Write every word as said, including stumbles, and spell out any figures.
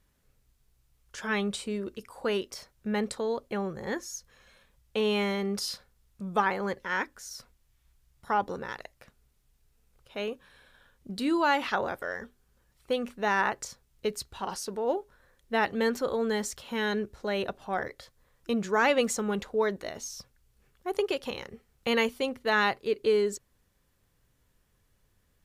trying to equate mental illness and violent acts problematic. Okay? Do I, however, think that it's possible that mental illness can play a part in driving someone toward this? I think it can. And I think that it is